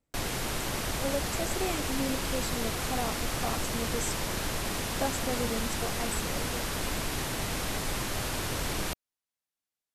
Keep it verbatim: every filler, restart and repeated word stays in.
Electricity and communication were cut off across and the displaced residents were isolated.